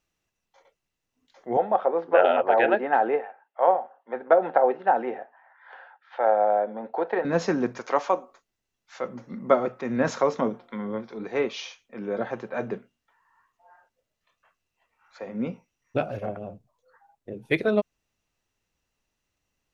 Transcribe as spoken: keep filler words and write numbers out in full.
وهم خلاص بقوا متعودين عليها. اه بقوا متعودين عليها. فمن كتر الناس اللي بتترفض، فبقت الناس خلاص ما, بت... ما بتقولهاش اللي راحت تتقدم. فاهمني؟ لا، ف... الفكره